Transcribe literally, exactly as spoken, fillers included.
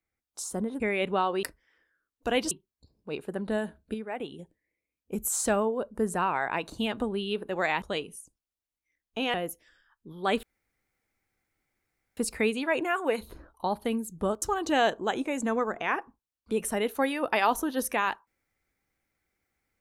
send it to the period while we, but I just wait for them to be ready. It's so bizarre. I can't believe that we're at a place. And life is crazy right now with all things booked. Just wanted to let you guys know where we're at. Be excited for you. I also just got